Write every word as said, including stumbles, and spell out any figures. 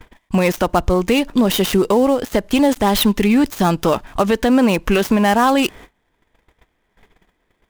Maisto papildai nuo šešių eurų septyniasdešimt trijų centų, o vitaminai plus mineralai